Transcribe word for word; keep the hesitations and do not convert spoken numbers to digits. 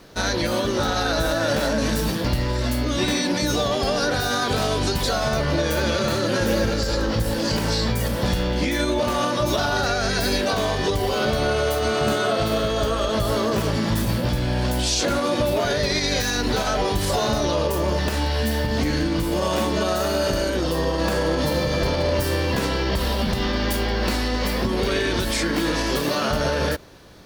Your light, lead me, Lord, out of the darkness. You are the light of the world. Show the way and I will follow. You are my Lord. The way, the truth, the light.